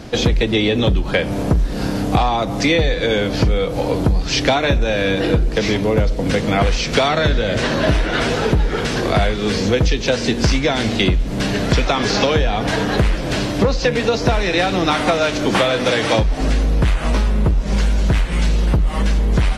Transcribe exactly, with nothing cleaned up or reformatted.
Keď je jednoduché. A tie e, v, o, škaredé, keby boli aspoň pekné, ale škaredé, aj z väčšej časti cigánky, čo tam stoja, proste by dostali riadnu nakladačku peletrekov.